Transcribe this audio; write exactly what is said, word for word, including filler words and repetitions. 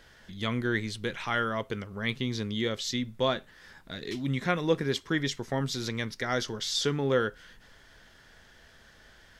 younger. He's a bit higher up in the rankings in the U F C, but uh, when you kind of look at his previous performances against guys who are similar